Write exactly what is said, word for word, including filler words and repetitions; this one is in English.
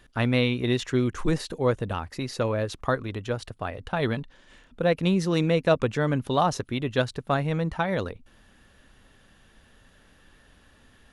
I may, it is true, twist orthodoxy so as partly to justify a tyrant, but I can easily make up a German philosophy to justify him entirely.